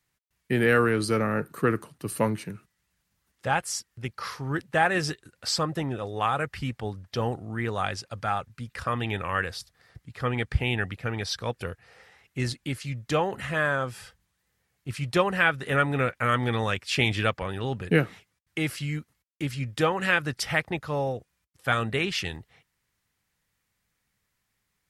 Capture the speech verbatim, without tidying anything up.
in areas that aren't critical to function. That's the that is something that a lot of people don't realize about becoming an artist, becoming a painter, becoming a sculptor, is if you don't have, if you don't have, and I'm gonna and I'm gonna like change it up on you a little bit. Yeah. If you if you don't have the technical foundation,